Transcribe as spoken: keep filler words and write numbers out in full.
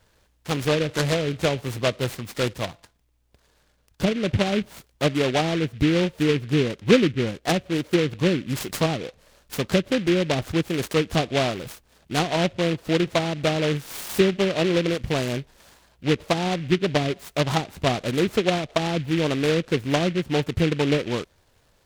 Comes right after Harry tells us about this from Straight Talk. Cutting the price of your wireless bill feels good, really good. Actually, it feels great. You should try it. So cut your bill by switching to Straight Talk Wireless. Now offering forty-five dollars silver unlimited plan with five gigabytes of hotspot, a nationwide five G on America's largest, most dependable network.